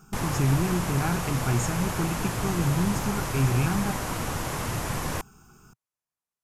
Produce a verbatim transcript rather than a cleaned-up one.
conseguiría alterar el paisaje político de Munster e Irlanda